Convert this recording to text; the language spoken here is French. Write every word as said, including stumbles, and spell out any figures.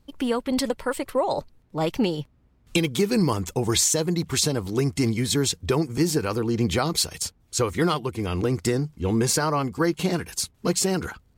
might be open to the perfect role, like me. In a given month, over seventy percent of LinkedIn users don't visit other leading job sites. So if you're not looking on LinkedIn, you'll miss out on great candidates like Sandra.